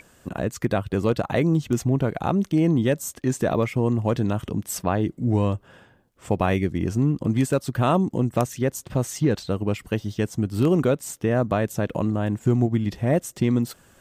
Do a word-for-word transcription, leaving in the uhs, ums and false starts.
als gedacht. Der sollte eigentlich bis Montagabend gehen, jetzt ist er aber schon heute Nacht um zwei Uhr vorbei gewesen. Und wie es dazu kam und was jetzt passiert, darüber spreche ich jetzt mit Sören Götz, der bei Zeit Online für Mobilitätsthemen